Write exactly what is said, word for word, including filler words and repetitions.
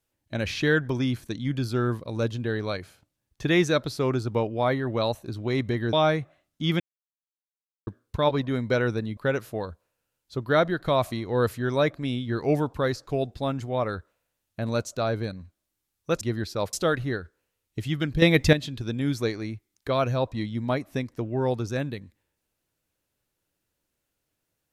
and a shared belief that you deserve a legendary life. Today's episode is about why your wealth is way bigger, why even you're probably doing better than you credit for. So grab your coffee, or if you're like me, your overpriced cold plunge water, and let's dive in. Let's give yourself start here. If you've been paying attention to the news lately, God help you, you might think the world is ending.